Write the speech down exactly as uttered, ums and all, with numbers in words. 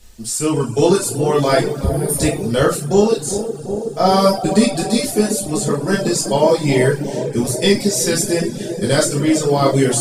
silver bullets, more like thick Nerf bullets. Uh, the, de the defense was horrendous all year. It was inconsistent, and that's the reason why we are